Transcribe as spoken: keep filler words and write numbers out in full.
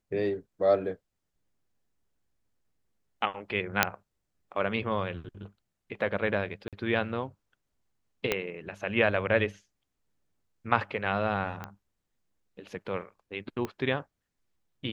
Ok, vale. Aunque nada, ahora mismo el- esta carrera que estoy estudiando, eh, la salida laboral es más que nada el sector de industria